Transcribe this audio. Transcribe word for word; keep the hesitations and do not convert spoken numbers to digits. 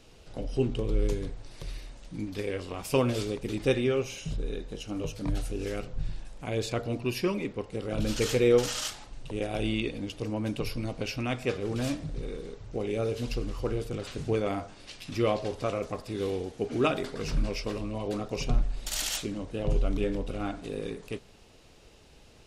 conjunto de, de razones, de criterios, eh, que son los que me hace llegar a esa conclusión, y porque realmente creo que hay en estos momentos una persona que reúne eh, cualidades mucho mejores de las que pueda yo aportar al Partido Popular, y por eso no solo no hago una cosa, sino que hago también otra eh, que